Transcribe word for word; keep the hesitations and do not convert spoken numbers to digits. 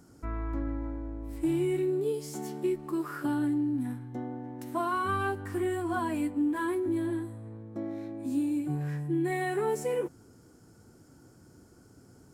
Вірність і кохання, два крила єднання, їх не розірвати.